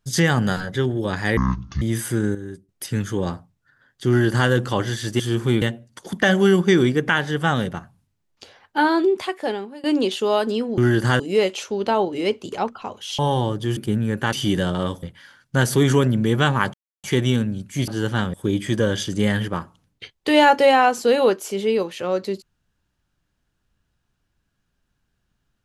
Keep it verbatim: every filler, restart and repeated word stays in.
这样的，这我还第一次听说啊，就是他的考试时间是会有点，但是会会有一个大致范围吧？嗯，他可能会跟你说，你五就是他五月初到五月底要考试。哦，就是给你个大体的回，那所以说你没办法确定你具体的范围回去的时间是吧？对呀，对呀，所以我其实有时候就